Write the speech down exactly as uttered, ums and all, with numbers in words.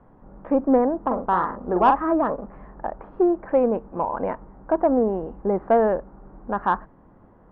ทรีทเมนต์ต่างๆหรือว่าถ้าอย่างที่คลินิกหมอเนี่ยก็จะมีเลเซอร์นะคะ